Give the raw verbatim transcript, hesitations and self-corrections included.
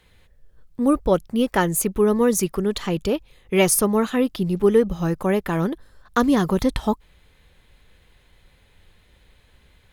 মোৰ পত্নীয়ে কাঞ্চীপুৰমৰ যিকোনো ঠাইতে ৰেচমৰ শাৰী কিনিবলৈ ভয় কৰে কাৰণ আমি আগতে ঠগ